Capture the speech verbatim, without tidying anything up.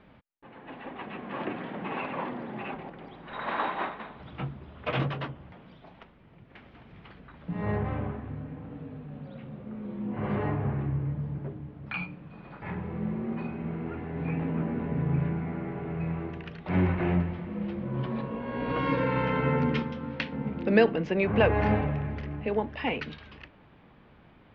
The milkman's a new bloke. He'll want pain.